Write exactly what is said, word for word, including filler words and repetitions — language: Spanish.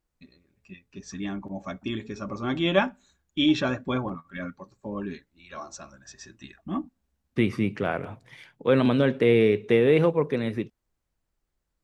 que, que serían como factibles que esa persona quiera, y ya después, bueno, crear el portafolio e ir avanzando en ese sentido, ¿no? Sí, sí, claro. Bueno, Manuel, te, te dejo porque necesito